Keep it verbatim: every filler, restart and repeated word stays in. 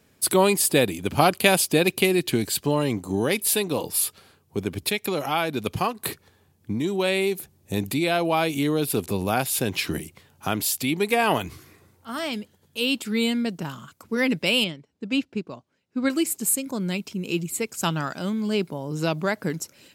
It's Going Steady, the podcast dedicated to exploring great singles with a particular eye to the punk, new wave, and D I Y eras of the last century. I'm Steve McGowan. I'm Adrienne Madoc. We're in a band, the Beef People, who released a single in nineteen eighty-six on our own label, Zub Records,